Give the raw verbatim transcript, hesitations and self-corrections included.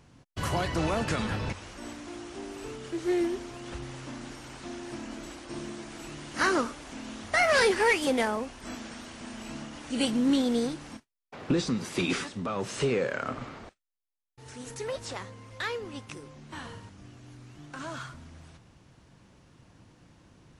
Quite the welcome. Mm-hmm. Oh, that really hurt, you know. You big meanie. Listen, thief, Balthier. Pleased to meet ya. I'm Riku. Oh.